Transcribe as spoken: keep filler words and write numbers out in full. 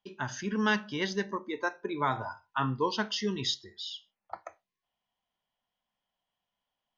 afirma que és de propietat privada, amb dos accionistes.